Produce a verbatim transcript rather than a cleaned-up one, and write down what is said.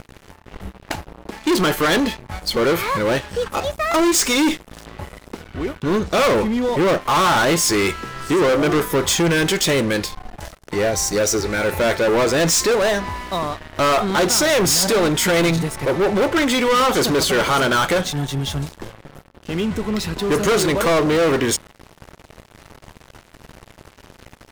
He's my friend, sort of, in a way. Uh, oh, Ski! Hmm? Oh, you are... Ah, I see. You are a member of Fortuna Entertainment. Yes, yes, as a matter of fact, I was, and still am. Uh, I'd say I'm still in training, but what brings you to our office, Mister Hananaka? Your president called me over to...